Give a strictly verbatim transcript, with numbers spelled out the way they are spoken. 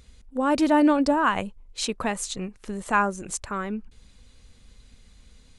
"Why did I not die?" she questioned for the thousandth time.